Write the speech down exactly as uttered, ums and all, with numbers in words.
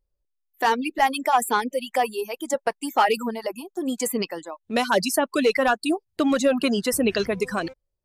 Family planning का आसान तरीका ये है कि जब पत्ती फारिग होने लगे तो नीचे से निकल जाओ। मैं हाजी साहब को लेकर आती हूँ, तुम मुझे उनके नीचे से निकल कर दिखाना।